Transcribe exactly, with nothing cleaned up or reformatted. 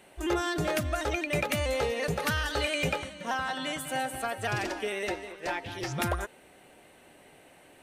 मन बहन गे थाली थाली से सजा के राखी बांध